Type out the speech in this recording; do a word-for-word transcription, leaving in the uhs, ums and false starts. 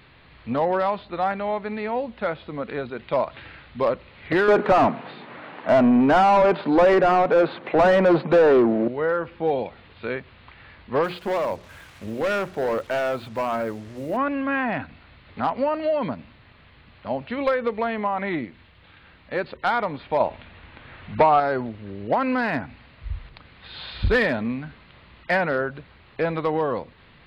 Nowhere else that I know of in the Old Testament is it taught. But here it comes. And now it's laid out as plain as day. Wherefore, see? Verse twelve. Wherefore, as by one man, not one woman. Don't you lay the blame on Eve. It's Adam's fault. By one man, sin entered into the world.